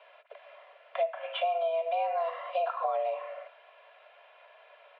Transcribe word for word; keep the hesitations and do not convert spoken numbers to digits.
Приключения Бена и Холли.